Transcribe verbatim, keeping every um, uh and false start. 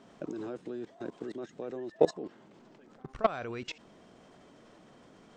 and then hopefully they put as much weight on as possible. Prior to each